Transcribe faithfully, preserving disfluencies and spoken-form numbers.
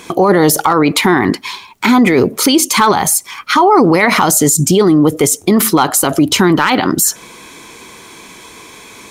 orders are returned. Andrew, please tell us, how are warehouses dealing with this influx of returned items?